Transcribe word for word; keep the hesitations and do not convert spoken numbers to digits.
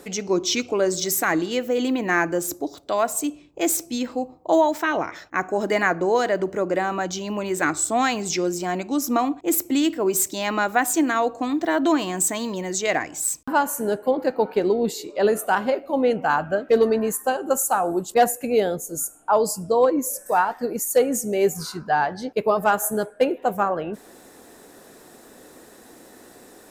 de gotículas de saliva eliminadas por tosse, espirro ou ao falar. A coordenadora do Programa de Imunizações, Josiane Guzmão, explica o esquema vacinal contra a doença em Minas Gerais. A vacina contra a coqueluche, ela está recomendada pelo Ministério da Saúde para as crianças aos dois, quatro e seis meses de idade, que é com a vacina pentavalente.